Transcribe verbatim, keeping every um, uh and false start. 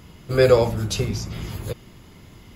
middle of your teeth.